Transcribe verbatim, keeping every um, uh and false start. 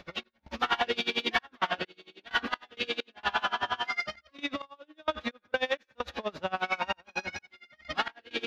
Marina, Marina, Marina, ti voglio al più presto sposare. Marina,